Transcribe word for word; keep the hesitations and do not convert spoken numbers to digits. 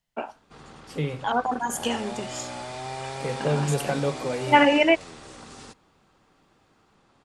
Sí, Ahora más que antes. que todo Ahora el mundo más que está antes. loco ahí. Ya me viene